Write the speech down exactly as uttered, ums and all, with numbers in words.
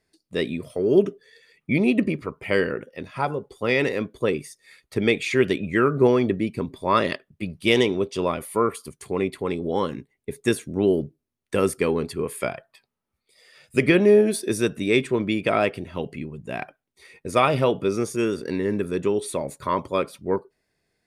that you hold, you need to be prepared and have a plan in place to make sure that you're going to be compliant beginning with July first of twenty twenty-one if this rule does go into effect. The good news is that the H one B guy can help you with that. As I help businesses and individuals solve complex work